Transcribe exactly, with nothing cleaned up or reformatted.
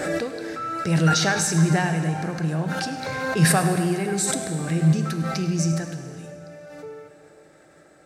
per lasciarsi guidare dai propri occhi e favorire lo stupore di tutti i visitatori.